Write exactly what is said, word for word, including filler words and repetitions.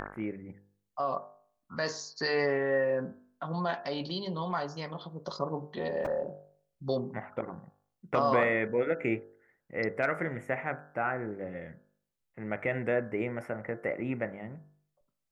كتير دي. اه بس آه هم قايلين ان هم عايزين يعملوا حفله تخرج آه بوم. محترم. طب اه بقول لك ايه، آه، تعرف المساحة بتاع ال- المكان ده قد ايه مثلا كده تقريبا يعني؟